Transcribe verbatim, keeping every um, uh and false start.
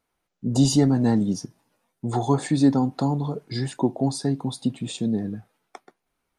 Dixième analyse: vous refusez d'entendre jusqu'au Conseil constitutionnel.